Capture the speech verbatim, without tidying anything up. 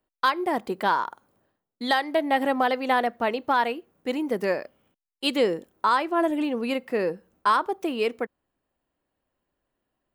Antarctica. London நகரம் அளவிலான பனிப்பாறை பிரிந்தது. இது ஆய்வாளர்களின் உயிருக்கு ஆபத்தை ஏற்படுத்த